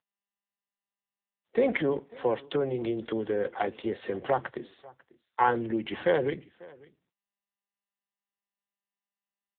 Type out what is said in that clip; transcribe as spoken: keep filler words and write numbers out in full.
Thank you for tuning into the I T S M practice. I'm Luigi Ferri.